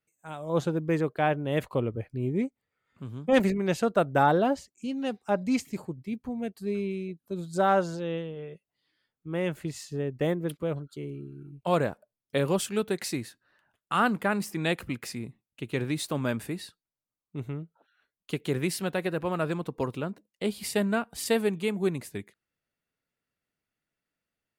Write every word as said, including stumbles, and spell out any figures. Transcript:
όσο δεν παίζει ο Κάρι είναι εύκολο παιχνίδι. Mm-hmm. Memphis, Minnesota, Dallas είναι αντίστοιχου τύπου με το, το Jazz, ε, Memphis, Denver που έχουν και οι... Ωραία. Εγώ σου λέω το εξής. Αν κάνεις την έκπληξη και κερδίσεις το Memphis mm-hmm. και κερδίσεις μετά και τα επόμενα δύο με το Portland, έχεις ένα seven game winning streak.